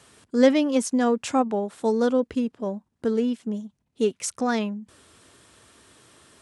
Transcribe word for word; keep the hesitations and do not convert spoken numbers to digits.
"Living is no trouble for little people, believe me," he exclaimed.